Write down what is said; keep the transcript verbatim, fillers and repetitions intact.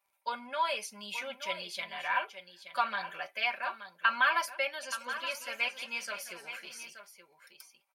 on no és ni jutge ni general, com a Anglaterra, a males penes es podria saber quin és el seu ofici.